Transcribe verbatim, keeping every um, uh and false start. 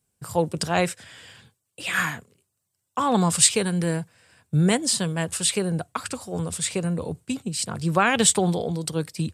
Een groot bedrijf. Ja, allemaal verschillende mensen met verschillende achtergronden, verschillende opinies. Nou, die waarden stonden onder druk die